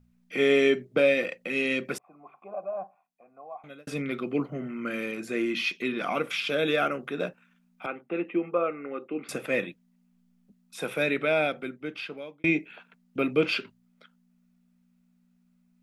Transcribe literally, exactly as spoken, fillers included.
آآ ب آآ بس المشكلة بقى إن هو إحنا لازم نجيبوا لهم زي ش عارف الشال يعني وكده، هن تالت يوم بقى نودّوهم سفاري، سفاري بقى بالbeach buggy بالbeach